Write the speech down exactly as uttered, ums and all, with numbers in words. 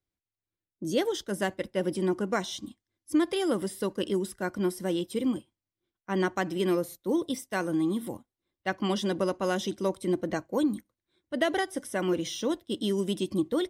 Девушка, запертая в одинокой башне, смотрела в высокое и узкое окно своей тюрьмы. Она подвинула стул и встала на него. Так можно было положить локти на подоконник, подобраться к самой решетке и увидеть не только